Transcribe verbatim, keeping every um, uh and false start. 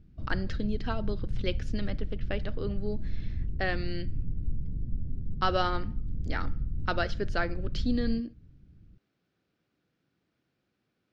antrainiert habe, Reflexen im Endeffekt vielleicht auch irgendwo. Ähm, aber ja, aber ich würde sagen, Routinen